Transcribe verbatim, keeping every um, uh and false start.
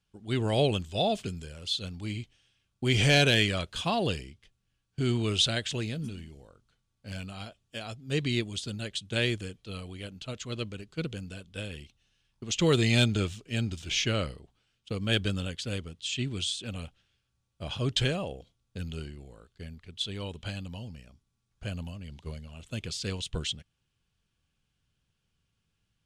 we were all involved in this, and we we had a, a colleague who was actually in New York, and I, I maybe it was the next day that uh, we got in touch with her, but it could have been that day. It was toward the end of end of the show, so it may have been the next day. But she was in a a hotel in New York and could see all the pandemonium pandemonium going on. I think a salesperson.